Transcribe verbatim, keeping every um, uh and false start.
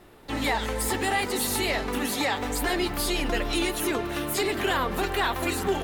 Собирайтесь все, друзья, с нами Тиндер и YouTube, Телеграм, ВК, Фейсбук.